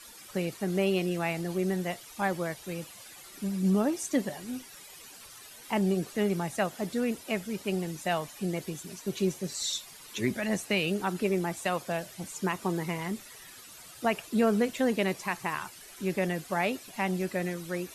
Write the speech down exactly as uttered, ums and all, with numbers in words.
clear for me anyway, and the women that I work with, most of them, and including myself, are doing everything themselves in their business, which is the stupidest thing. I'm giving myself a, a smack on the hand. Like, you're literally going to tap out. You're going to break and you're going to reach